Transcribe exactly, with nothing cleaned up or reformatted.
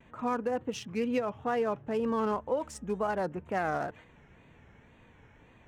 کارده پشگیری خواه یا پیمان اوکس دوباره دکر.